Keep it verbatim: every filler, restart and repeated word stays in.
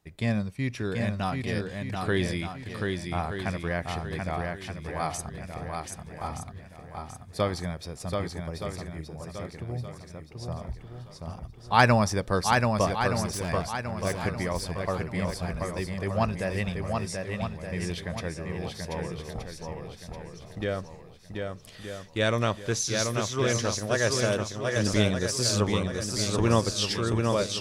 again in the future again and not future get and not crazy, get, not get, crazy, uh, crazy kind of reaction, uh, kind of reaction of the last time, after the last time, last time, last time. It's always going to upset some people, but it's going to be acceptable. So I don't want to see that person. I don't want to see that person. I don't want to see that person. I don't want to see that. Could be also part of being also. They they wanted that anyway. They wanted that anyway. Maybe they're just going to try to do it. Just going to try slower. Yeah. Yeah, yeah, yeah. I don't know. This, yeah, I don't know. This is really interesting. Like I said in the beginning of this, this is a rumor. So we don't know if it's true. We don't know if it's